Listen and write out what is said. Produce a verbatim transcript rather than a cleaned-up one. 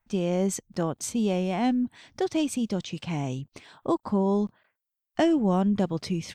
dears dot cam dot a c dot u k or call oh one two two